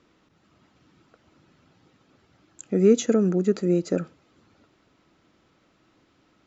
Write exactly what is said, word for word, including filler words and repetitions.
вечером будет ветер